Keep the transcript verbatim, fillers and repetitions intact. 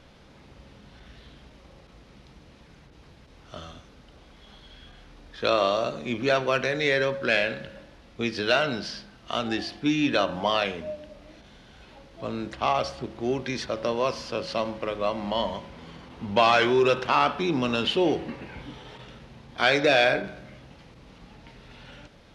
Uh, so, if you have got any aeroplane which runs on the speed of mind, panthastu koti satavassa sampragamma vayurathapi manaso, either